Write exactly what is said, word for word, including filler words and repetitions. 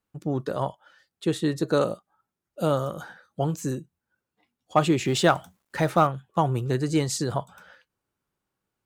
布的哦，就是这个呃王子滑雪学校开放报名的这件事哈、哦。